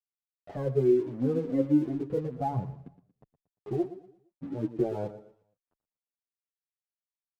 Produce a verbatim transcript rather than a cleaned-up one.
has a really edgy independent vibe. Cool? Like, uh,